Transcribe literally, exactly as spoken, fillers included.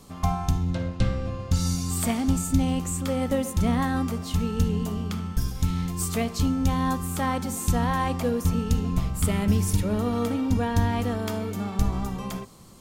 Sammy Snake slithers down the tree, stretching out side to side goes he, Sammy strolling right along.